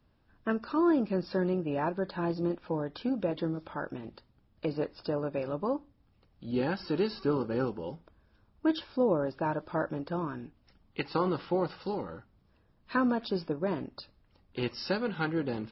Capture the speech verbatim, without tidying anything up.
I'm calling concerning the advertisement for a two-bedroom apartment. Is it still available? Yes, it is still available. Which floor is that apartment on? It's on the fourth floor. How much is the rent? It's seven hundred